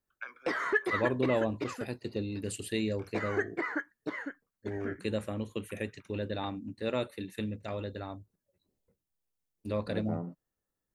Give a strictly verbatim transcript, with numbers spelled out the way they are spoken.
فبرضه لو هنخش في حته الجاسوسيه وكده و... وكده، فهندخل في حته ولاد العم. انت ايه رايك في الفيلم بتاع ولاد العم اللي هو كريم ولاد عم؟ عم